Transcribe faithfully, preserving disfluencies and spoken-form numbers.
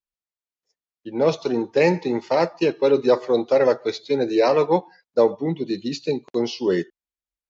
Il nostro intento, infatti, è quello di affrontare la questione dialogo da un punto di vista inconsueto.